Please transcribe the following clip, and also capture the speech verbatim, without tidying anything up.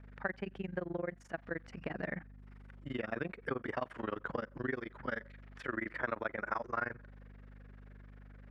partaking the Lord's Supper together? Yeah, I think it would be helpful real quick, really quick to read kind of like an outline